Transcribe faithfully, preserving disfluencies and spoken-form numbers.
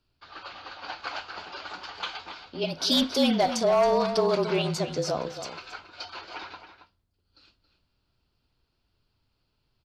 You're gonna keep doing that till all of the little greens have dissolved.